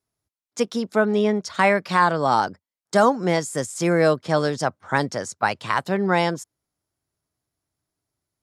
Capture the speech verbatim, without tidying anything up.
to keep from the entire catalog. Don't miss The Serial Killer's Apprentice by Katherine Rams.